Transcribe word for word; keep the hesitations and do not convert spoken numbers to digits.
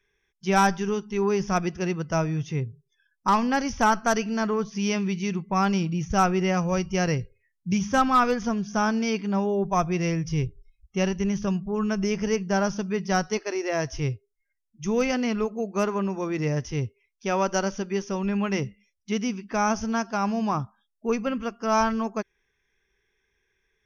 જે આજરોજ તેઓએ સાબિત કરી બતાવ્યું છે। આવનારી સાત તારીખના રોજ સીએમ વિજય રૂપાણી ડીસા આવી રહ્યા હોય ત્યારે ડીસામાં આવેલ સ્મશાનને એક નવો ઓપ આપી રહેલ છે, ત્યારે તેની સંપૂર્ણ દેખરેખ ધારાસભ્ય જાતે કરી રહ્યા છે। જોઈ અને લોકો ગર્વ અનુભવી રહ્યા છે કે આવા ધારાસભ્ય સૌને મળે, જેથી વિકાસના કામોમાં કોઈ પણ પ્રકારનો